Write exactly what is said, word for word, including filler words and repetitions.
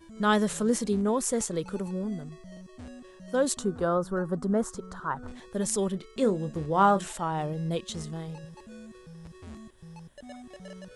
Neither Felicity nor Cecily could have warned them. Those two girls were of a domestic type that assorted ill with the wildfire in nature's vein.